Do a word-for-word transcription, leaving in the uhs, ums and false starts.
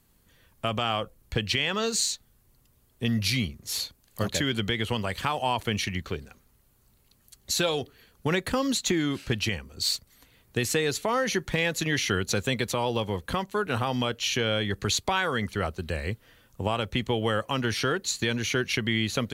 about pajamas and jeans are okay. two of the biggest ones. Like, how often should you clean them? So when it comes to pajamas, they say as far as your pants and your shirts, I think it's all level of comfort and how much uh, you're perspiring throughout the day. A lot of people wear undershirts. The undershirt should be something